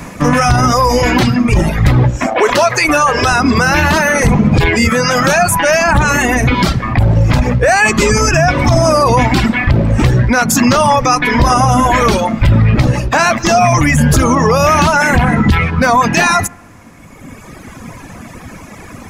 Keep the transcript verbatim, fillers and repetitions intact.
around me. With one thing on my mind, leaving the rest behind. Ain't it beautiful not to know about tomorrow? Have no reason to run. No doubt.